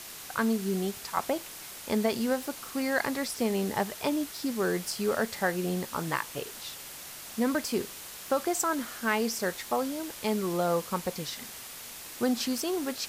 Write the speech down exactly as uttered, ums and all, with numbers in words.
on a unique topic and that you have a clear understanding of any keywords you are targeting on that page. Number two, focus on high search volume and low competition. When choosing which